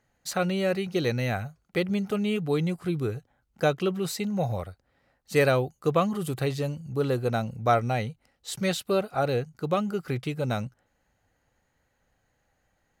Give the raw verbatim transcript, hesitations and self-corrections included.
सानैआरि गेलेनाया बेडमिन्टननि बयनिख्रुइबो गाग्लोबलुसिन महर, जेराव गोबां रुजुथायजों बोलोगोनां बारनाय स्मेशफोर आरो गोबां गोख्रैथि गोनां